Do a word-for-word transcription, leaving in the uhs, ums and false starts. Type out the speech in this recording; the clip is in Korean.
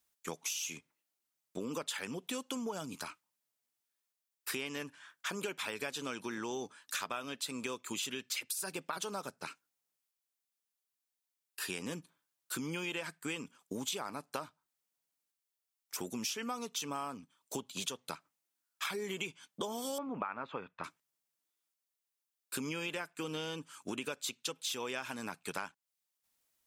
역시 뭔가 잘못되었던 모양이다. 그 애는 한결 밝아진 얼굴로 가방을 챙겨 교실을 잽싸게 빠져나갔다. 그 애는 금요일에 학교엔 오지 않았다. 조금 실망했지만 곧 잊었다. 할 일이 너무 많아서였다. 금요일의 학교는 우리가 직접 지어야 하는 학교다.